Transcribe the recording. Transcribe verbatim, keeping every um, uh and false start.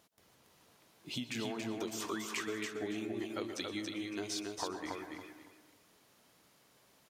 He joined the free trade wing of the Unionist Party.